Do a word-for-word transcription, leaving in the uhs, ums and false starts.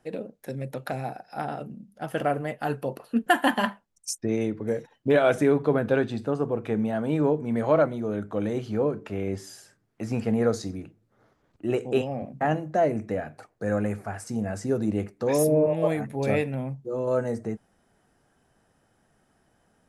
pero entonces me toca ah, aferrarme al pop. Sí, porque, mira, ha sido un comentario chistoso porque mi amigo, mi mejor amigo del colegio, que es, es ingeniero civil, le Oh, encanta el teatro, pero le fascina. Ha sido es director, muy ha hecho bueno. actuaciones de